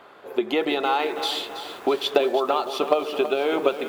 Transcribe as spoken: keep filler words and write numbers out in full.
the Gibeonites, which they were not supposed to do, but the